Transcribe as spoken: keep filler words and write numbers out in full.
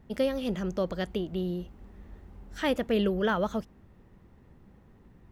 นี่ก็ยังเห็นทำตัวปกติดีใครจะไปรู้ล่ะว่าเขา